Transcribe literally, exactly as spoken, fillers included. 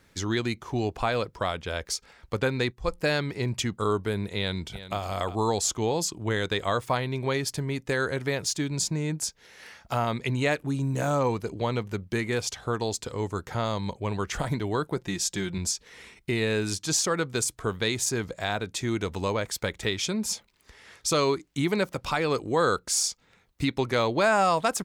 these really cool pilot projects, but then they put them into urban and uh, rural schools where they are finding ways to meet their advanced students' needs. Um, and yet we know that one of the biggest hurdles to overcome when we're trying to work with these students is just sort of this pervasive attitude of low expectations. So even if the pilot works, people go, well, that's a